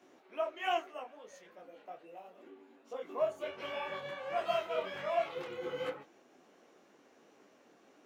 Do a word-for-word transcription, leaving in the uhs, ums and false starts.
la mía es la música del tablado. Soy José Criado,